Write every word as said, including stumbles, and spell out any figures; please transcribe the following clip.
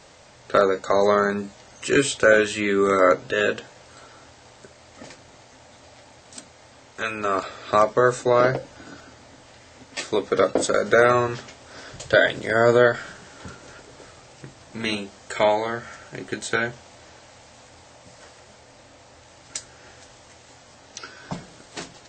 tie the collar in just as you uh, did in the hot bar fly. Flip it upside down, tighten your other mini collar, you could say.